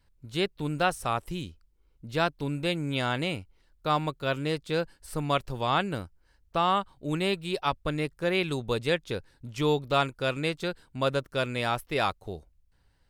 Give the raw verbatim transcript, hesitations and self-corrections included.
जे तुं'दा साथी जां तुं'दे ञ्याणे कम्म करने च समर्थवान न, तां उ'नें गी अपने घरेलू बजट च जोगदान करने च मदद करने आस्तै आखो।